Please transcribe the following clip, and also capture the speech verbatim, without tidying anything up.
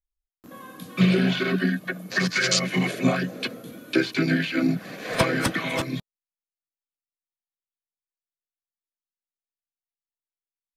There's heavy, prepare for flight. Destination, fire guns.